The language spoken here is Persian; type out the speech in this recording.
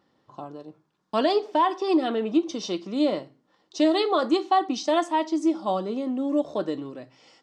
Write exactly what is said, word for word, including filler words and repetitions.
کار داریم. حالا این فر که این همه میگیم چه شکلیه؟ چهره مادی فر بیشتر از هر چیزی حاله نور و خود نوره.